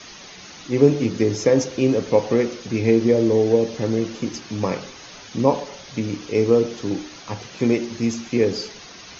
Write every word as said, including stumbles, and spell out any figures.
Even if they sense inappropriate behavior, lower primary kids might not be able to articulate these fears.